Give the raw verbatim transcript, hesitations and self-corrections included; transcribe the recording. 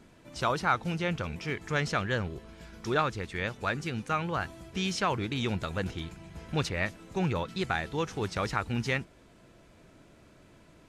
桥下空间整治专项任务，主要解决环境脏乱、低效率利用等问题。目前共有一百多处桥下空间。